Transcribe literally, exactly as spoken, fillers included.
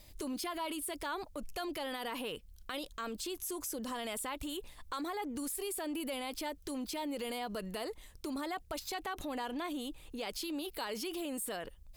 तुमच्या गाडीचं काम उत्तम करणार आहे आणि आमची चूक सुधारण्यासाठी आम्हाला दुसरी संधी देण्याच्या तुमच्या निर्णयाबद्दल तुम्हाला पश्चाताप होणार नाही याची मी काळजी घेईन, सर.